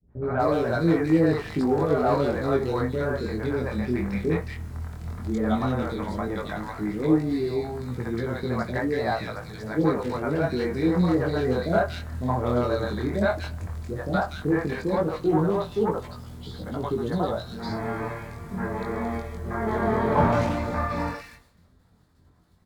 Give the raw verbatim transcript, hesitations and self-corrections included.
Una hora de diez hora la hora de hoy por y de la mano de nuestro compañero Carlos. Hoy un servidor de Marcalle hasta las tres. Bueno, pues adelante, el ritmo ya está de libertad. Vamos a hablar de la entrevista. Ya está. tres, tres, cuatro, uno, dos, uno. Esperamos tus llamadas.